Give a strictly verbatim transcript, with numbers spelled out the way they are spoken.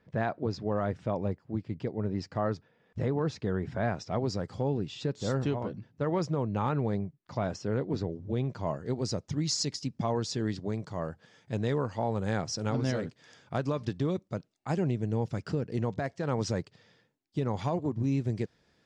That was where I felt like we could get one of these cars. They were scary fast. I was like, holy shit. They're stupid. All, there was no non-wing class there. It was a wing car. It was a three sixty Power Series wing car, and they were hauling ass. And I and was like, I'd love to do it, but I don't even know if I could. You know, back then I was like, you know, how would we even get...